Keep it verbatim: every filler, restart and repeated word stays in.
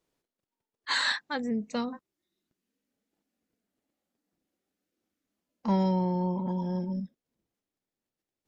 아, 진짜? 어,